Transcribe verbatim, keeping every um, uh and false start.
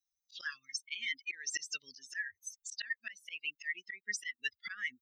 flowers, and irresistible desserts. Start by saving thirty-three percent with Prime.